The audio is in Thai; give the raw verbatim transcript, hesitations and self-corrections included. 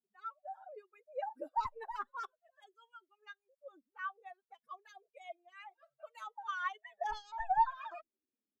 ดำเราอยู่ไปเที่ยวกันนะแต่ก็แบบกำลังฝึกดำกันแต่เขาดำเก่งไงเขาดำหายไปเลย